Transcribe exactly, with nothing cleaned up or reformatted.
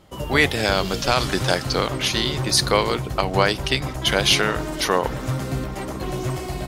With her metal detector, she discovered a Viking treasure trove.